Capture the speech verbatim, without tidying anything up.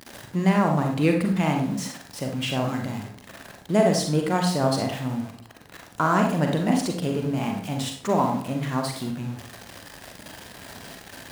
"Now, my dear companions," said Michel Ardan, "let us make ourselves at home. I am a domesticated man and strong in housekeeping."